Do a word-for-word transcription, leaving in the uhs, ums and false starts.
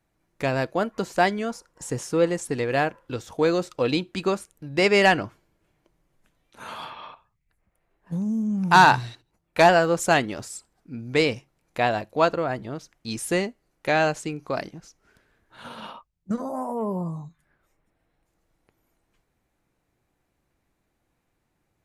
¿Cada cuántos años se suele celebrar los Juegos Olímpicos de verano? Mm. A. Cada dos años. B. Cada cuatro años. Y C. Cada cinco años. No.